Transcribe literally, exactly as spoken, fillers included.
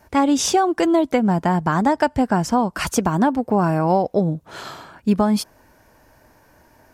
딸이 시험 끝날 때마다 만화 카페 가서 같이 만화 보고 와요. 오, 이번 시...